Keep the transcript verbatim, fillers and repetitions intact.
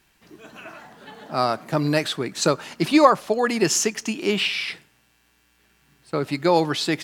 uh, come next week. So if you are forty to sixty-ish, so if you go over sixty,